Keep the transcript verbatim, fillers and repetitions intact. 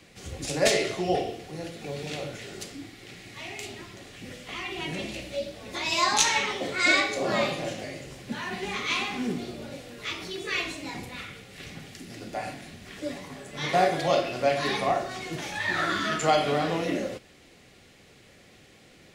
He said, hey, cool. We have to go get our shirt. I already have I already have a fake one. I already have one. Oh, okay. I already have, I have a fake one. I keep mine in the back. In the back? Yeah. In the back of what? In the back of your car? You drive it around all year?